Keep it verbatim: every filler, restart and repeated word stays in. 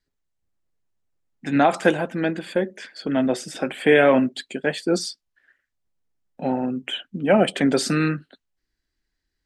den Nachteil hat im Endeffekt, sondern dass es halt fair und gerecht ist. Und ja, ich denke, das sind